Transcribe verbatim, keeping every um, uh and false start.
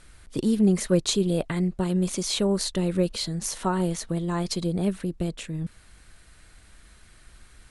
The evenings were chilly, and by Missus Shaw's directions fires were lighted in every bedroom.